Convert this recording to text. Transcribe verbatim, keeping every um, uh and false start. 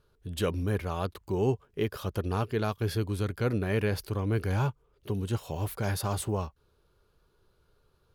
جب میں رات کو ایک خطرناک علاقے سے گزر کر نئے ریستوراں میں گیا تو مجھے خوف کا احساس ہوا۔